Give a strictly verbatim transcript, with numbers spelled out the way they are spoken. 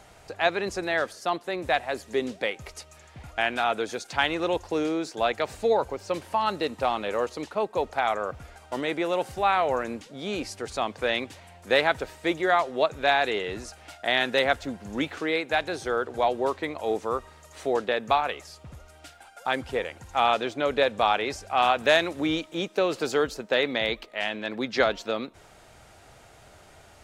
There's evidence in there of something that has been baked. And uh, there's just tiny little clues like a fork with some fondant on it or some cocoa powder or maybe a little flour and yeast or something. They have to figure out what that is, and they have to recreate that dessert while working over four dead bodies. I'm kidding. Uh, there's no dead bodies. Uh, then we eat those desserts that they make, and then we judge them.